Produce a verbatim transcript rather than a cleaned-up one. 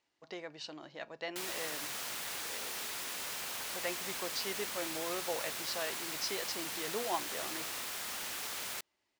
dækker vi sådan noget her? Hvordan, øh, hvordan kan vi gå til det på en måde, hvor at vi så inviterer til en dialog om det, om ikke?